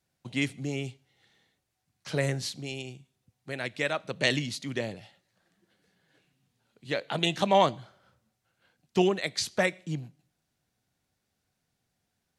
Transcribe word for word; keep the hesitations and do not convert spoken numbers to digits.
Forgive me, cleanse me. When I get up, the belly is still there. Yeah, I mean, come on. Don't expect him